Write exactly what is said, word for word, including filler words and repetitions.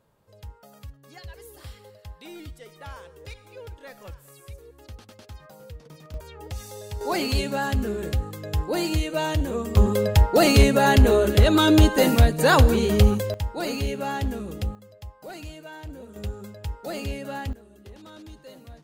Yana bisa D J Dan Big Youth Records. We bano, we bano, we bano, le mami tenwa zawi. We bano.